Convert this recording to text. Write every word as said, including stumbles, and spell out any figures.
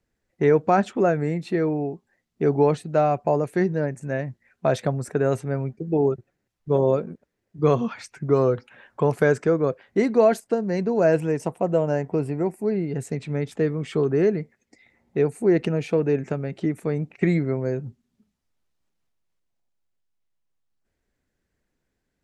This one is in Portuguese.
Eu, particularmente, eu, eu gosto da Paula Fernandes, né? Eu acho que a música dela também é muito boa. Go- Gosto, gosto. Confesso que eu gosto. E gosto também do Wesley Safadão, né? Inclusive, eu fui, recentemente teve um show dele. Eu fui aqui no show dele também, que foi incrível mesmo.